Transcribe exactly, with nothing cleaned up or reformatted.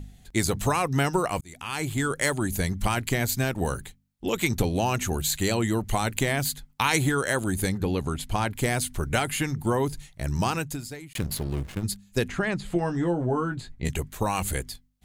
is a proud member of the I Hear Everything Podcast Network. Looking to launch or scale your podcast? I Hear Everything delivers podcast production, growth, and monetization solutions that transform your words into profit.